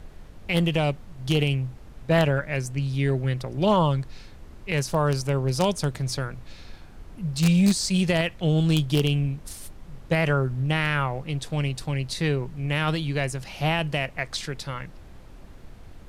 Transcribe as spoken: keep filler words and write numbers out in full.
ended up getting better as the year went along as far as their results are concerned. Do you see that only getting f- better now in twenty twenty-two, now that you guys have had that extra time?